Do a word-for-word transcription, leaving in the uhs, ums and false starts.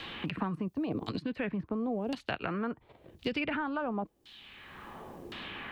Det fanns inte med i manus. Nu tror jag det finns på några ställen. Men jag tycker det handlar om att